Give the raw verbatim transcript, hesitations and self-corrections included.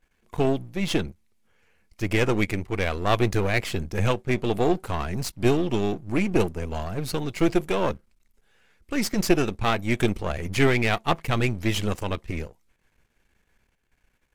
called Vision. Together we can put our love into action to help people of all kinds build or rebuild their lives on the truth of God. Please consider the part you can play during our upcoming Vision-a-thon appeal.